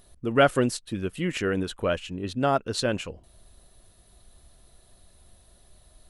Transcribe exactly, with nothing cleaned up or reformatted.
The reference to the future in this question is not essential.